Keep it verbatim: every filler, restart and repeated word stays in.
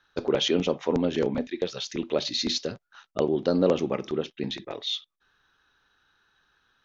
Decoracions amb formes geomètriques d'estil classicista al voltant de les obertures principals.